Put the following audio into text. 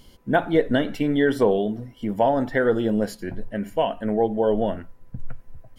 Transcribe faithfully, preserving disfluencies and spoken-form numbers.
Not yet nineteen years old, he voluntarily enlisted and fought in World War One.